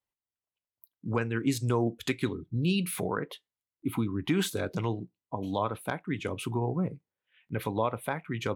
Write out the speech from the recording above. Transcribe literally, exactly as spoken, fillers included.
when there is no particular need for it, if we reduce that, then a, a lot of factory jobs will go away. And if a lot of factory jobs